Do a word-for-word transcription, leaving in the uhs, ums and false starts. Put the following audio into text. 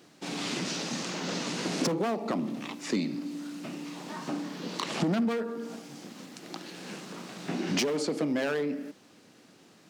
The welcome theme. Remember Joseph and Mary